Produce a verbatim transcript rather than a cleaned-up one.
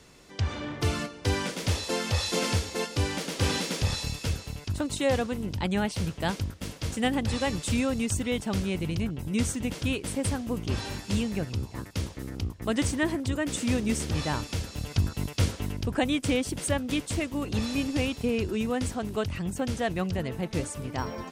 청취자 여러분 안녕하십니까? 지난 한 주간 주요 뉴스를 정리해드리는 뉴스 듣기 세상 보기 이은경입니다. 먼저 지난 한 주간 주요 뉴스입니다. 북한이 제십삼 기 최고인민회의 대의원 선거 당선자 명단을 발표했습니다.